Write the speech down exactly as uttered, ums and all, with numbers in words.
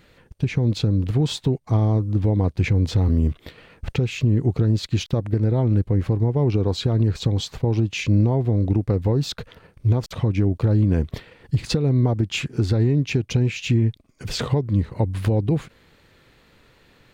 tysiącem dwieście a dwoma tysiącami. Wcześniej ukraiński sztab generalny poinformował, że Rosjanie chcą stworzyć nową grupę wojsk na wschodzie Ukrainy. Ich celem ma być zajęcie części wschodnich obwodów